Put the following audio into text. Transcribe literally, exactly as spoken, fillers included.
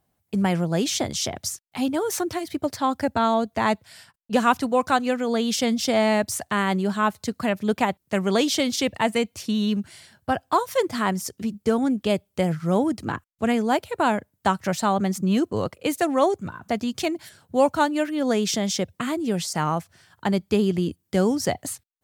in my relationships. I know sometimes people talk about that you have to work on your relationships and you have to kind of look at the relationship as a team. But oftentimes we don't get the roadmap. What I like about Doctor Solomon's new book is the roadmap that you can work on your relationship and yourself on a daily doses.